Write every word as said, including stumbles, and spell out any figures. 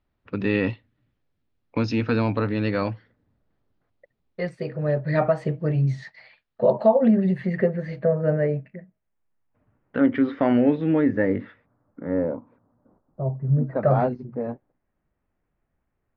poder conseguir fazer uma provinha legal. Eu sei como é, eu já passei por isso. Qual, qual o livro de física que vocês estão usando aí? Então, a gente usa o famoso Moisés. É, Top, muito física top. básica.